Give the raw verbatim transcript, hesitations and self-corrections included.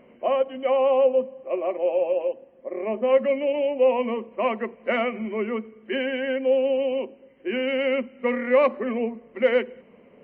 Поднялся народ, разогнул он согбенную спину и стряхнул с плеч